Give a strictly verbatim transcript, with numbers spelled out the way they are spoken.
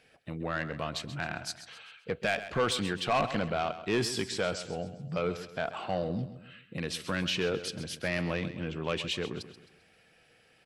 and wearing a bunch of masks. If that person you're talking about is successful both at home, in his friendships, in his family, in his relationship with his